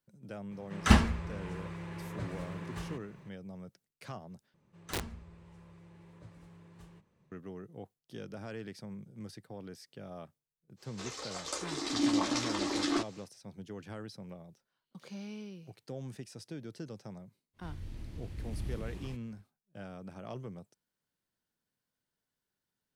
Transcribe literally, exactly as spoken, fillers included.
Den dagen sitter två brorsor med namnet Khan. Bror. Och det här är liksom musikaliska tungviktare. Mm. Babblas tillsammans med George Harrison bland annat. Okej. Och de fixar studiotid åt henne. Ah. Och hon spelar in eh, det här albumet.